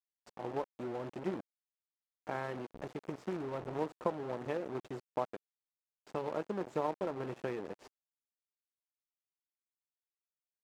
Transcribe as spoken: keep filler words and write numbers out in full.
on what you want to do. And as you can see, we want the most common one here, which is button. So as an example, I'm going to show you this.